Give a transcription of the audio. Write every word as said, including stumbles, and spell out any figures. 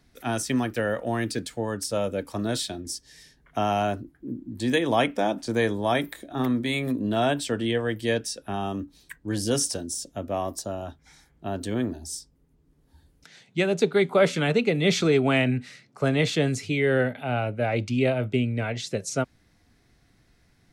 uh, seem like they're oriented towards uh, the clinicians. Uh, do they like that? Do they like um, being nudged, or do you ever get um, resistance about uh, uh, doing this? Yeah, that's a great question. I think initially when clinicians hear uh, the idea of being nudged, that some